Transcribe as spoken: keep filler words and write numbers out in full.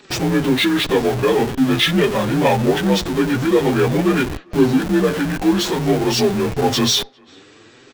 Човек училишта во Белот и вечињата имаа можност да ги видат овие модели кои влипнира ќе ги користат во образовниот процес.